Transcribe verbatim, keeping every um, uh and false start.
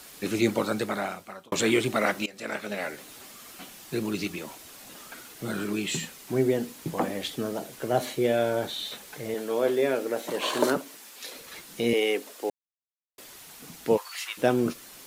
beneficio importante para, para todos ellos y para la clientela en general del municipio. Bueno, Luis. Muy bien, pues nada, gracias eh, Noelia, gracias Una, eh, por, por citarnos